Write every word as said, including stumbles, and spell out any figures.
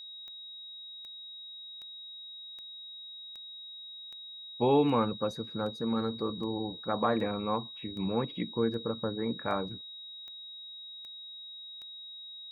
Pô, mano, passei o final de semana todo trabalhando, ó. Tive um monte de coisa pra fazer em casa.